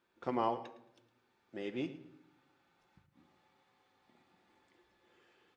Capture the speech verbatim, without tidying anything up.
come out, maybe.